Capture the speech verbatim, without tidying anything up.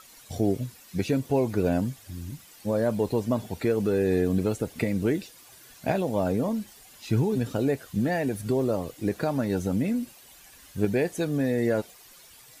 בחור בשם פול גרם, הוא היה באותו זמן חוקר באוניברסיטת קיימברידג', היה לו רעיון שהוא מחלק מאה אלף דולר לכמה יזמים, ובעצם